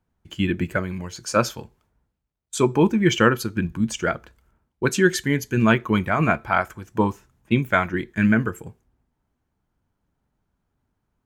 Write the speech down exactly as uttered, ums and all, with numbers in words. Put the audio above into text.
the key to becoming more successful. So both of your startups have been bootstrapped. What's your experience been like going down that path with both Theme Foundry and Memberful?